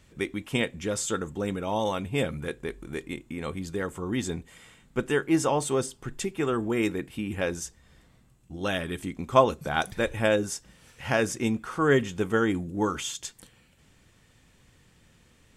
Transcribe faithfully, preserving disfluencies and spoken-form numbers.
We can't just sort of blame it all on him, that, that, that you know, he's there for a reason. But there is also a particular way that he has led, if you can call it that, that has has encouraged the very worst